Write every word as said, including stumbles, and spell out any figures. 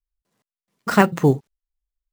Crapaud.